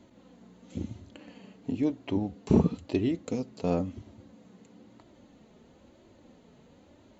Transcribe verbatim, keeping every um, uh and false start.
ютуб три кота